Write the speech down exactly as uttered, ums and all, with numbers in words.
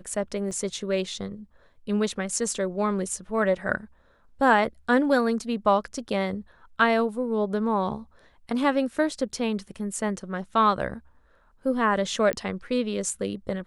accepting the situation, in which my sister warmly supported her. But, unwilling to be balked again, I overruled them all, and having first obtained the consent of my father, who had a short time previously been a